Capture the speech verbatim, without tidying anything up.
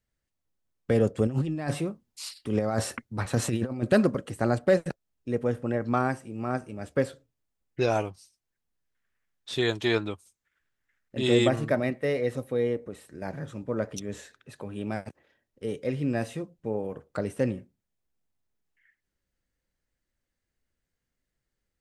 Pero tú en un gimnasio, tú le vas, vas a seguir aumentando porque están las pesas y le puedes poner más y más y más peso. Claro, sí, entiendo. Entonces, Y básicamente, eso fue pues la razón por la que yo es- escogí más eh, el gimnasio por calistenia.